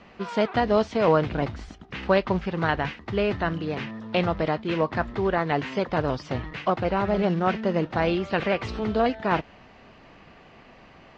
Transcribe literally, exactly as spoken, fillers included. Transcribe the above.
Y Z doce o en Rex, fue confirmada. Lee también, en operativo capturan al Z doce, operaba en el norte del país. El Rex fundó el cártel